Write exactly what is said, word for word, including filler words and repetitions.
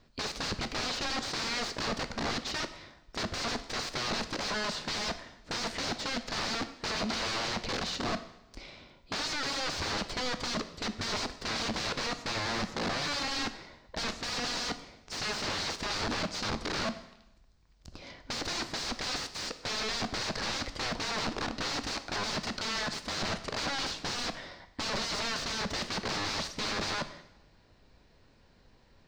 is the application of science and technology to protect the state of the atmosphere from future time radioactivation. Using this activity to predict the radioactive phenomena and finally suggest that something. Method forecasts are made by collecting relevant data about the current state of the atmosphere and using scientific knowledge theory.